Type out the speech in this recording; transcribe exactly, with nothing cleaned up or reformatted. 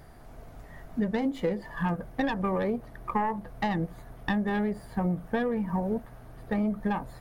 The benches have elaborate carved arms, and there is some very old stained glass.